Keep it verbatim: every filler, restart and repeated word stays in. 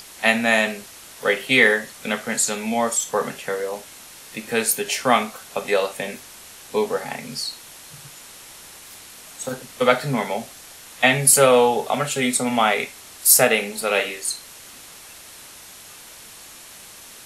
And then right here, I'm going to print some more support material because the trunk of the elephant overhangs. So I can go back to normal. And so I'm going to show you some of my settings that I use.